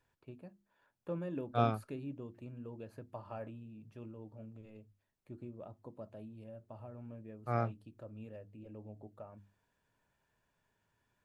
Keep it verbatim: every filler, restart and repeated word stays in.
ठीक है। तो मैं हाँ। लोकल्स के ही दो तीन लोग ऐसे पहाड़ी जो लोग होंगे, क्योंकि आपको पता ही है पहाड़ों में हाँ। व्यवसाय की कमी रहती है, लोगों को काम